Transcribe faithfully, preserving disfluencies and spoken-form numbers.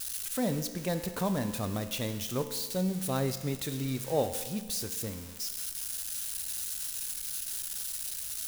Friends began to comment on my changed looks and advised me to leave off heaps of things.